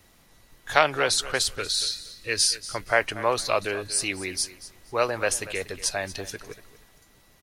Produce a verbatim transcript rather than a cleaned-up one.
Chondrus crispus is, compared to most other seaweeds, well investigated scientifically.